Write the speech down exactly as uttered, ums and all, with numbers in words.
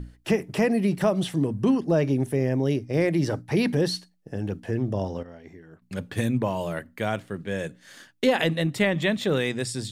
K- Kennedy comes from a bootlegging family, and he's a papist and a pinballer, I hear. A pinballer, God forbid. Yeah, and, and tangentially, this is